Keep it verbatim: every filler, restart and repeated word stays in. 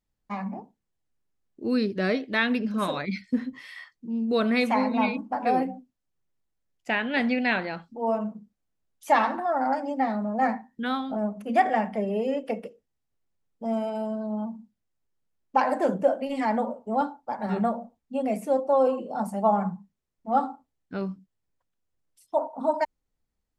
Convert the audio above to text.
Sáng ấy. Ui đấy, đang định Thực hỏi. sự Buồn hay vui chán hay lắm bạn ơi. kiểu chán là như nào nhở? Buồn. Chán thôi, nó là như nào, nó là Nó ờ, thứ nhất là cái cái, cái ờ, bạn cứ tưởng tượng đi Hà Nội đúng không, bạn ở Hà ừ, Nội như ngày xưa tôi ở Sài Gòn đúng không. ừ, hôm, hôm